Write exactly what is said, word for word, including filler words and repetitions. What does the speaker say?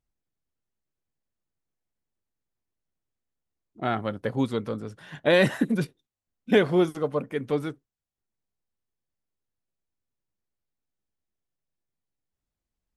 Ah, bueno, te juzgo entonces. Eh, te juzgo porque entonces,